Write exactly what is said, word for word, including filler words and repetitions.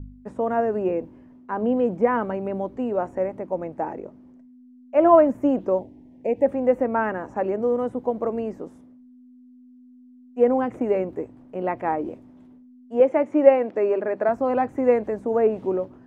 persona de bien, a mí me llama y me motiva a hacer este comentario. El jovencito, este fin de semana, saliendo de uno de sus compromisos, tiene un accidente en la calle. Y ese accidente y el retraso del accidente en su vehículo